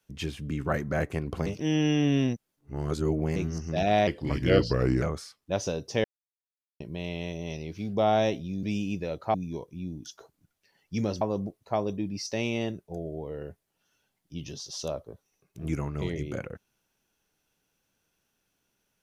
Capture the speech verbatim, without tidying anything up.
just be right back in playing. Mm. Might as well win. Exactly. Like everybody else. That's a terrible man. If you buy it, you be either a Call you use you must follow Call of Duty stand or you just a sucker. You don't know Period. Any better.